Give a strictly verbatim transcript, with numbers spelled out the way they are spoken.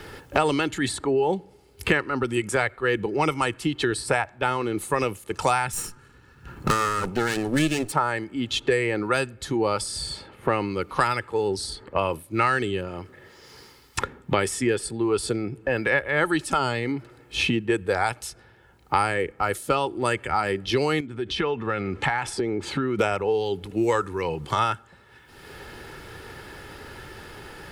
elementary school. Can't remember the exact grade, but one of my teachers sat down in front of the class uh, during reading time each day and read to us from the Chronicles of Narnia by C S Lewis. And, and every time she did that, I, I felt like I joined the children passing through that old wardrobe, huh?